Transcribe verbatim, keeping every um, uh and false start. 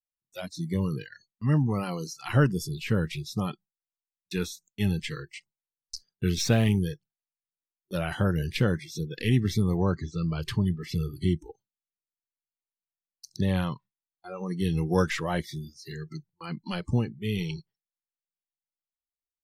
actually going there. I remember when I was, I heard this in church. It's not just in a church. There's a saying that, that I heard in church. It said that eighty percent of the work is done by twenty percent of the people. Now, I don't want to get into works righteousness here, but my, my point being,